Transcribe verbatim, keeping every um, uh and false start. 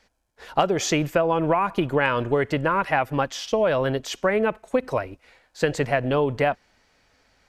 Other seed fell on rocky ground where it did not have much soil, and it sprang up quickly since it had no depth.